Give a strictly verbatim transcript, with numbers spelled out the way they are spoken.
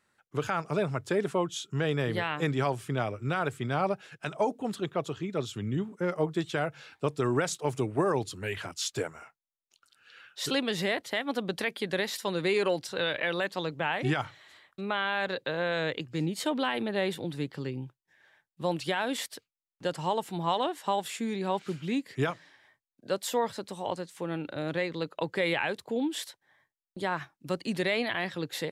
We gaan alleen nog maar televotes meenemen ja. in die halve finale naar de finale. En ook komt er een categorie, dat is weer nieuw, uh, ook dit jaar, dat de rest of the world mee gaat stemmen. Slimme zet, hè? Want dan betrek je de rest van de wereld uh, er letterlijk bij. Ja. Maar uh, ik ben niet zo blij met deze ontwikkeling. Want juist dat half om half, half jury, half publiek, ja. dat zorgt er toch altijd voor een, een redelijk oké uitkomst. Ja, wat iedereen eigenlijk zegt.